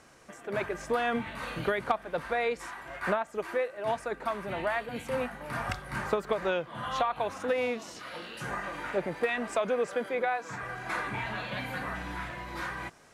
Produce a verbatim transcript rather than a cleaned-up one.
To make it slim, great cuff at the base, nice little fit. It also comes in a raglan C. So it's got the charcoal sleeves, looking thin. So I'll do a little spin for you guys.